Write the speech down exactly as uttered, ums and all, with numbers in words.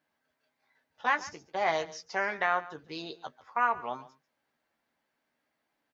Plastic bags turned out to be a problem.